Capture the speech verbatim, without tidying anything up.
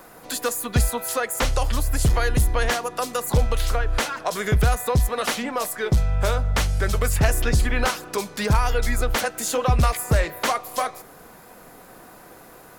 Dass du dich so zeigst, sind auch lustig, weil ich's bei Herbert andersrum beschreib. Aber wie wär's sonst mit einer Skimaske, hä? Denn du bist hässlich wie die Nacht und die Haare, die sind fettig oder nass, ey. Fuck, fuck.